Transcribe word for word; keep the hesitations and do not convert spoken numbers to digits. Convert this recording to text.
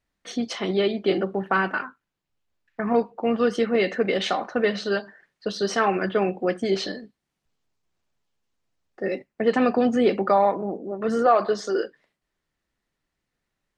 T 产业一点都不发达，然后工作机会也特别少，特别是就是像我们这种国际生，对，而且他们工资也不高，我我不知道，就是